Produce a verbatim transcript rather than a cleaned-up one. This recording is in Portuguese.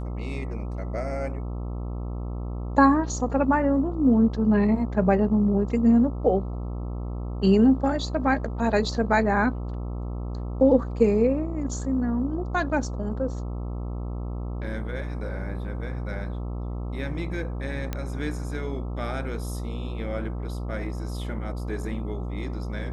família, no trabalho? Tá só trabalhando muito, né? Trabalhando muito e ganhando pouco. E não pode traba- parar de trabalhar, porque senão não paga as contas. É verdade, é verdade. E amiga, é, às vezes eu paro assim, eu olho para os países chamados desenvolvidos, né?